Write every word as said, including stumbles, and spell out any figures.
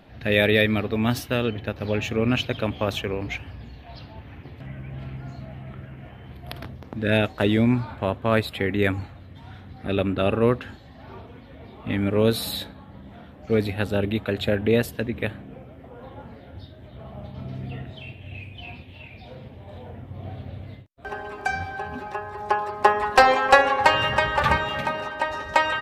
تیاریای مردم است. البته تا بال شروع نشده کم خواست شروع میشه. در قیوم پاپا استادیوم علمدار رود امروز روز هزارگی کلچر دی است دیگه.